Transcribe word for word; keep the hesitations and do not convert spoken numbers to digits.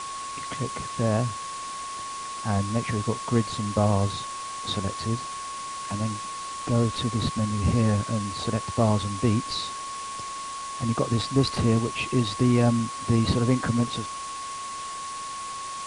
click there and make sure you've got grids and bars selected, and then go to this menu here and select bars and beats, and you've got this list here which is the um, the sort of increments of